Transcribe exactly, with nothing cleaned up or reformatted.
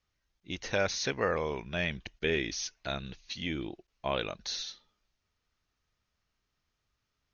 It has several named bays and few islands.